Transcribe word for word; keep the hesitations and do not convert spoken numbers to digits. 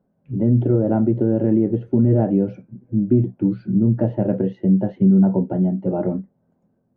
Dentro del ámbito de relieves funerarios, Virtus nunca se representa sin un acompañante varón.